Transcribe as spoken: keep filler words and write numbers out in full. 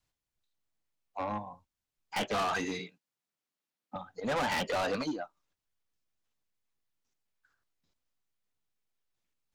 Ồ, hạ trò thì ờ, vậy nếu mà hạ trò thì mấy giờ?